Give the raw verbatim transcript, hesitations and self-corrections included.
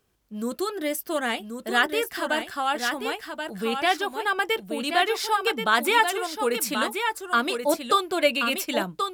নতুন রেস্তোরাঁয় রাতের খাবার খাওয়ার সময় ওয়েটার যখন আমাদের পরিবারের সঙ্গে বাজে আচরণ করেছিল, আমি অত্যন্ত রেগে গেছিলাম।